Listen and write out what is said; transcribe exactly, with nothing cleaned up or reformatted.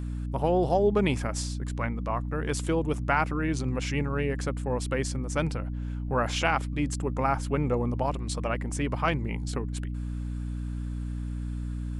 The whole hole beneath us, explained the doctor, is filled with batteries and machinery except for a space in the center, where a shaft leads to a glass window in the bottom so that I can see behind me, so to speak.